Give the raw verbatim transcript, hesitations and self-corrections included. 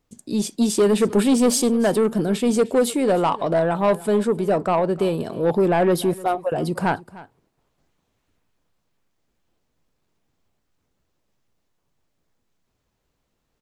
一一些的是不是一些新的，就是可能是一些过去的老的，然后分数比较高的电影，我会来着去翻回来去看。